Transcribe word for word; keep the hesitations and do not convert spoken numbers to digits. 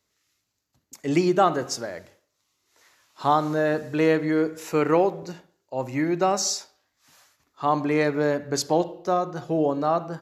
lidandets väg. Han blev ju förrådd av Judas. Han blev bespottad, hånad,